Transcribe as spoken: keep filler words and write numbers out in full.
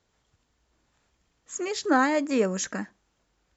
смешная девушка